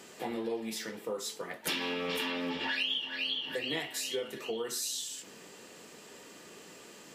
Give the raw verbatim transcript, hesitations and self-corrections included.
on the low E string first fret. Then next, you have the chorus